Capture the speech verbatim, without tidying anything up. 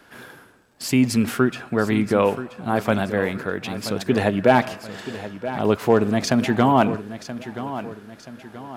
seeds and fruit wherever you go. And I find that very encouraging. So it's good to have you back. I look forward to the next time that you're gone.